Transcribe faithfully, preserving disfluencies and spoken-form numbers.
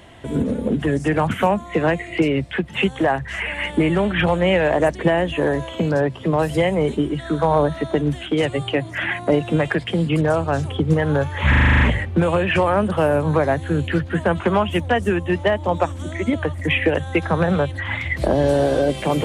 de, de l'enfance. C'est vrai que c'est tout de suite la, les longues journées à la plage qui me, qui me reviennent et, et souvent ouais, cette amitié avec, avec ma copine du Nord qui venait me, me rejoindre. Voilà, tout, tout, tout simplement. J'ai pas de, de date en particulier parce que je suis restée quand même euh, pendant